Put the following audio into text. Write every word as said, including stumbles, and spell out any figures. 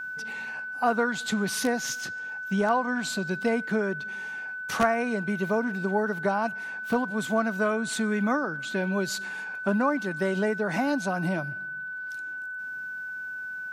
others to assist the elders so that they could pray and be devoted to the Word of God. Philip was one of those who emerged and was anointed. They laid their hands on him.